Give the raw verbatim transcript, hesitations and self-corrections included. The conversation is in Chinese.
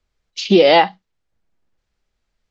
铁。